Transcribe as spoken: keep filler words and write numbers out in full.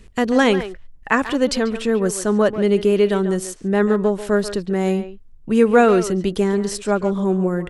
At length, after the temperature was somewhat mitigated on this memorable first of May, we arose and began to struggle homeward.